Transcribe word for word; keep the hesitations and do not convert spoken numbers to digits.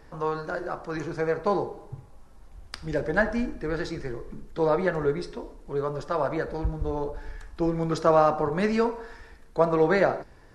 Cuando ha podido suceder todo. Mira, el penalti, te voy a ser sincero, todavía no lo he visto, porque cuando estaba había todo el mundo, todo el mundo estaba por medio. Cuando lo vea,